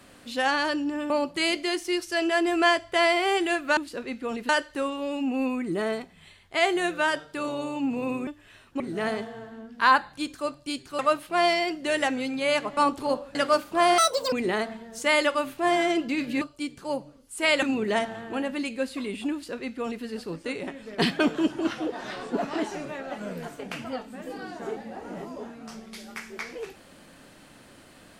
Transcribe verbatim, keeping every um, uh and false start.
Jeanne, montez de sur ce non matin, elle va, vous savez, puis on les va au moulin, elle va au moulin. À petit trop, petit trop, refrain de la meunière, en trop, le refrain du moulin, c'est le refrain du vieux petit trop, c'est le moulin. On avait les gosses sur les genoux, vous savez, puis on les faisait sauter. Hein.